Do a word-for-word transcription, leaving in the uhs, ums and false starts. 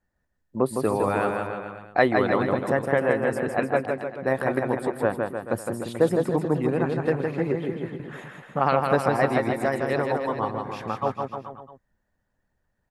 بص هو ايوه، لو انت بتساعد فعلا الناس من قلبك ده هيخليك مبسوط فعلا، بس مش لازم تكون مليونير عشان تعمل خير. اعرف ناس عادي بيساعد غيرهم هم مع- مش معاهم.